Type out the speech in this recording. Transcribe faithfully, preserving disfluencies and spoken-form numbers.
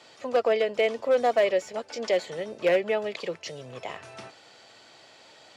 통과 관련된 코로나 바이러스 확진자 수는 열 명을 기록 중입니다.